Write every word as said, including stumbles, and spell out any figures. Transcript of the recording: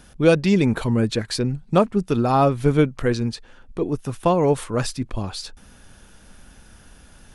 We are dealing, Comrade Jackson, not with the live, vivid present, but with the far-off, rusty past.